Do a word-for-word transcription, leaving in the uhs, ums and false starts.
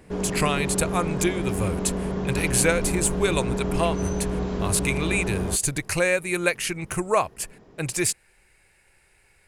tried to undo the vote and exert his will on the department, asking leaders to declare the election corrupt and dis-